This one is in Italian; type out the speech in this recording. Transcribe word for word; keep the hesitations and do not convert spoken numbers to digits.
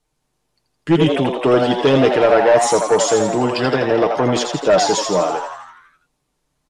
Più di tutto egli teme che la ragazza possa indulgere nella promiscuità sessuale.